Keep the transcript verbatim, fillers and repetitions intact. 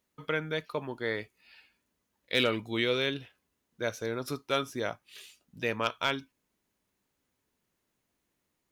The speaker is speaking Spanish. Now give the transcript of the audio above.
sorprende es como que el orgullo de él de hacer una sustancia de más alta